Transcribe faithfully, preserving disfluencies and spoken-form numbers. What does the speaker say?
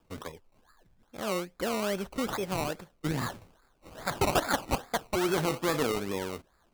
Okay. Oh god, of course it had. Was it her brother-in-law?